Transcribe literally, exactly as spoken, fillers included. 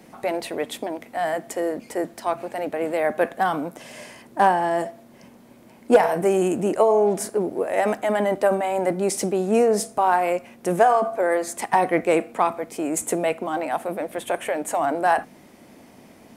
been to Richmond uh, to, to talk with anybody there, but um, uh, yeah, the, the old eminent domain that used to be used by developers to aggregate properties to make money off of infrastructure and so on, that